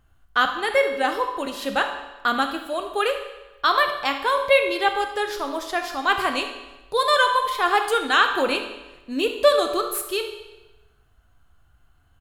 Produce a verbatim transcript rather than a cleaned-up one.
আপনাদের গ্রাহক পরিষেবা আমাকে ফোন করে আমার অ্যাকাউন্টের নিরাপত্তার সমস্যার সমাধানে কোনো রকম সাহায্য না করে নিত্য নতুন স্কিম